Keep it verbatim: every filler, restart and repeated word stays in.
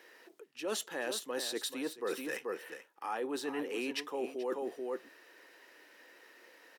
Just past Just my past sixtieth, my sixtieth birthday, birthday, I was in an I age in an cohort, age cohort